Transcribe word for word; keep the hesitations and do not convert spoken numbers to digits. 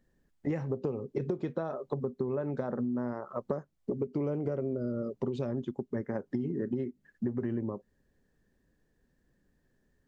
Iya betul. Itu kita kebetulan karena apa? Kebetulan karena perusahaan cukup baik hati, jadi diberi lima